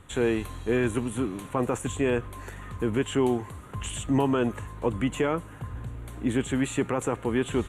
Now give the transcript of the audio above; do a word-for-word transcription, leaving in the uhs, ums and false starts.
Fantastycznie wyczuł moment odbicia i rzeczywiście praca w powietrzu